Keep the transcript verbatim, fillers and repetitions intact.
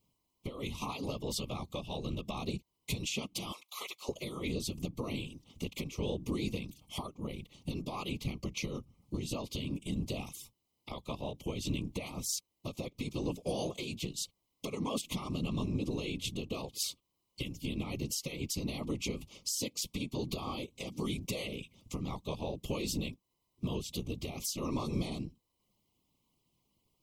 Very high levels of alcohol in the body can shut down critical areas of the brain that control breathing, heart rate, and body temperature, resulting in death. Alcohol poisoning deaths affect people of all ages, but are most common among middle-aged adults. In the United States, an average of six people die every day from alcohol poisoning. Most of the deaths are among men.